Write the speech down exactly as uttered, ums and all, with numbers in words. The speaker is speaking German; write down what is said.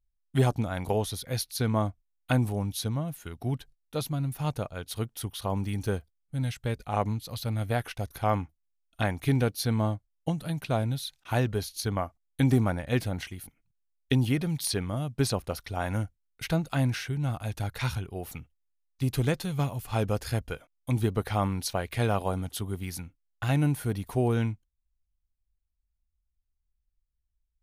Wir hatten ein großes Esszimmer, ein Wohnzimmer für gut, das meinem Vater als Rückzugsraum diente, wenn er spät abends aus seiner Werkstatt kam, ein Kinderzimmer und ein kleines, halbes Zimmer, in dem meine Eltern schliefen. In jedem Zimmer, bis auf das kleine, stand ein schöner alter Kachelofen. Die Toilette war auf halber Treppe und wir bekamen zwei Kellerräume zugewiesen, einen für die Kohlen